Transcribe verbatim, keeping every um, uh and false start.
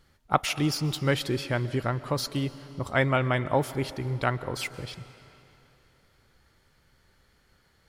Abschließend möchte ich Herrn Virrankoski noch einmal meinen aufrichtigen Dank aussprechen.